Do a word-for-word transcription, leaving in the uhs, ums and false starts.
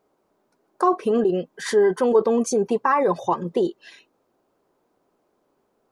高平陵是中国东晋第八任皇帝，